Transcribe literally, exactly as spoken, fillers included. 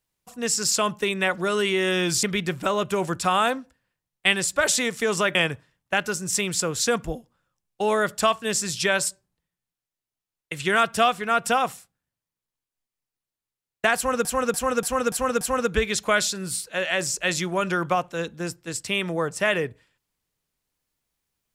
Toughness is something that really is can be developed over time, and especially it feels like and that doesn't seem so simple. Or if toughness is just, if you're not tough, you're not tough. That's one of the one of the one of the one of the one of the one of the biggest questions as as you wonder about the this this team and where it's headed.